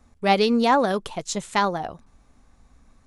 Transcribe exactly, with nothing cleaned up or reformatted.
Red and yellow catch a fellow.